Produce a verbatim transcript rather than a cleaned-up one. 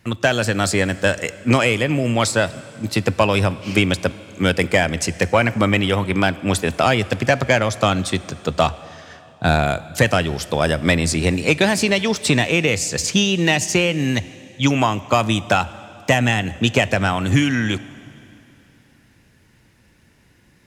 tällaisen asian, että no eilen muun muassa nyt sitten palo ihan viimeistä myöten käämit sitten, kun aina kun mä menin johonkin, mä muistin, että ai, että pitääpä käydä ostaa nyt sitten tota ää, fetajuustoa ja menin siihen. Niin eiköhän siinä just siinä edessä, siinä sen juman kavita tämän, mikä tämä on, hylly